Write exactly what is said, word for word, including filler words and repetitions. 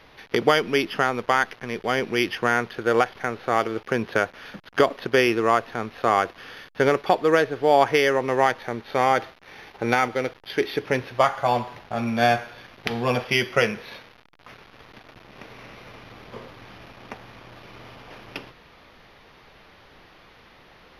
It won't reach around the back, and it won't reach around to the left hand side of the printer. It's got to be the right hand side. So I'm going to pop the reservoir here on the right hand side, and now I'm going to switch the printer back on, and uh, we'll run a few prints.